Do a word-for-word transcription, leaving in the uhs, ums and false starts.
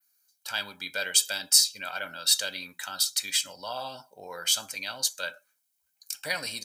time would be better spent, you know, I don't know, studying constitutional law or something else. But apparently he